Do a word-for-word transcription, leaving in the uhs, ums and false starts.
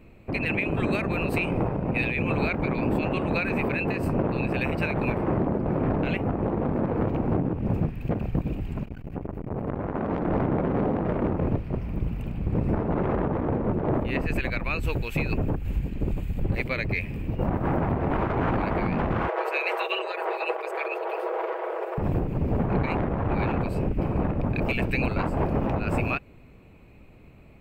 En el mismo lugar, bueno, sí, en el mismo lugar, pero son dos lugares diferentes donde se les echa de comer. ¿Vale? Y ese es el garbanzo cocido. Ahí para que, para que vean. O sea, en estos dos lugares podemos pescar nosotros. Ok, bueno, pues aquí les tengo las, las imágenes.